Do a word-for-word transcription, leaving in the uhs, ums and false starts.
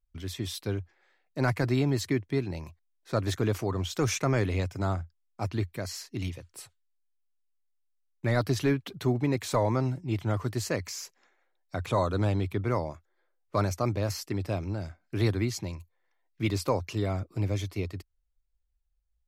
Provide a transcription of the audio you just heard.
äldre syster en akademisk utbildning så att vi skulle få de största möjligheterna att lyckas i livet. När jag till slut tog min examen nittonhundrasjuttiosex, jag klarade mig mycket bra, var nästan bäst i mitt ämne, redovisning, vid det statliga universitetet.